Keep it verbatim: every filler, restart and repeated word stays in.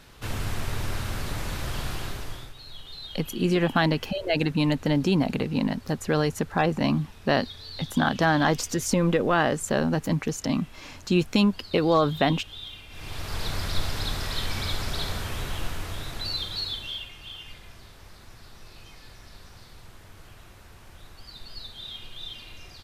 It's easier to find a K-negative unit than a D-negative unit. That's really surprising that it's not done. I just assumed it was, so that's interesting. Do you think it will eventually...